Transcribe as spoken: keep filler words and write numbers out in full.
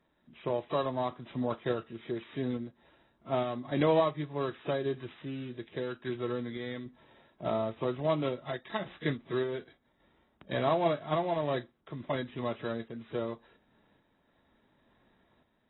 so I'll start unlocking some more characters here soon. Um, I know a lot of people are excited to see the characters that are in the game, uh, so I just wanted to, I kind of skimmed through it, and I don't want to, I don't want to like complain too much or anything, so